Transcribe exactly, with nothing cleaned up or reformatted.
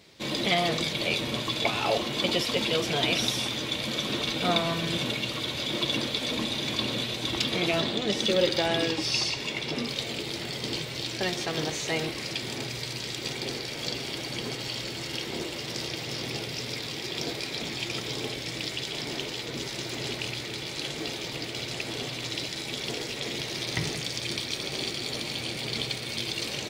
And it, wow, it just, it feels nice. Um, there you go. I'm going to see what it does. Putting some in the sink.